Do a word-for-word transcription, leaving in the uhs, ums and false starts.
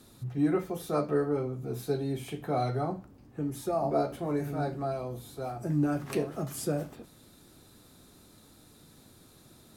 beautiful suburb of the city of Chicago. Himself. About twenty-five and, miles south. And not get upset.